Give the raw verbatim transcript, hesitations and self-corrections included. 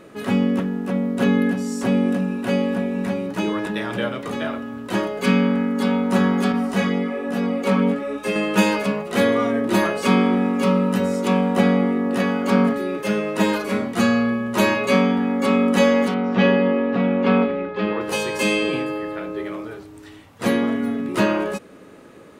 C, D, or the down, down, up, up, down, up.